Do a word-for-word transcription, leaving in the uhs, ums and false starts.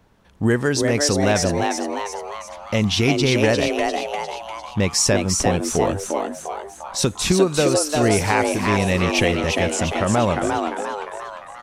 Rivers, Rivers makes eleven, makes eleven and J J Redick makes seven point four. So two so of those two three have to be in any trade that gets them Carmelo back.